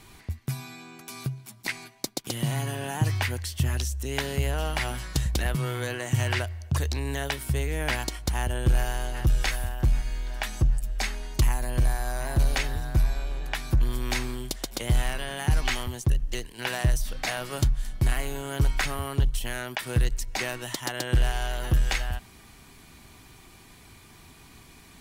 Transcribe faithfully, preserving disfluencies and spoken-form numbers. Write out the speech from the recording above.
You had a lot of crooks try to steal your heart. Never really had luck, couldn't never figure out how to love. How to love. Mm, you had a lot of moments that didn't last forever. Now you in a corner trying to put it together. How to love.